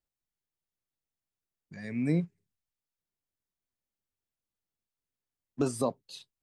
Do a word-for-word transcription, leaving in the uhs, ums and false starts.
فاهمني؟ بالظبط.